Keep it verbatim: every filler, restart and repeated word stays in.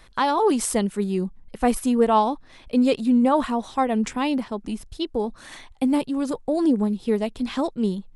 I always send for you if I see you at all, and yet you know how hard I'm trying to help these people, and that you are the only one here that can help me.